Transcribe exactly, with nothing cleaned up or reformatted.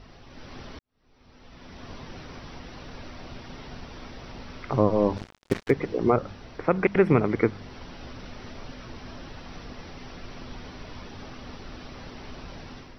اه تفتكر ما ساب جريزمان قبل كده؟